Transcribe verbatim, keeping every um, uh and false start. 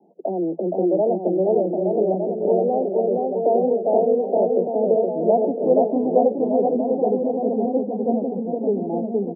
Um, entender a las personas, entender a las escuelas, saben, saben, saben, las escuelas son lugares, son lugares, son lugares, son lugares, son lugares, son lugares,